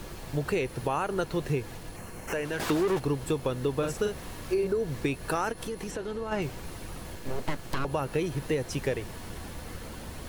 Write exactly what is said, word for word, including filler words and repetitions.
मूंखे एतबार नथो थिए त इन टूर ग्रुप जो बंदोबस्त एॾो बेकार कीअं थी सघंदो आहे। मूं त तौबा कई हिते अची करे।